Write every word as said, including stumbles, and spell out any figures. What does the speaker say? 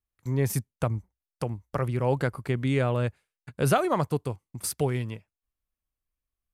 nie si tam tom prvý rok, ako keby, ale zaujíma ma toto spojenie.